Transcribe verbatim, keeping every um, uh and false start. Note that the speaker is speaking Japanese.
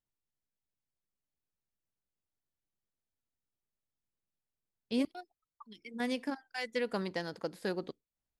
犬の何考えてるかみたいなとかってそういうこと？